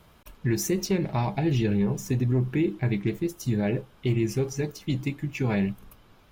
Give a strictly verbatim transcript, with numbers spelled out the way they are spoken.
Le septième art algérien s'est développé avec les festivals et les autres activités culturelles.